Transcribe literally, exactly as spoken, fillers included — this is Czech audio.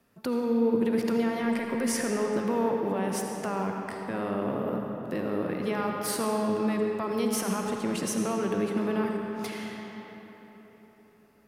Tu, kdybych to měla nějak jakoby shrnout nebo uvést, tak uh, já, co mi paměť sahá, předtím ještě jsem byla v Lidových novinách,